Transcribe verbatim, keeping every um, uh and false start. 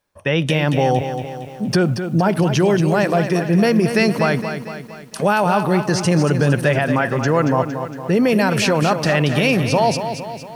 They gamble to Michael Jordan light. Like it, it made me think, like, wow, how great this team would have been if they had Michael Jordan. Well, they may not have shown up to any games also.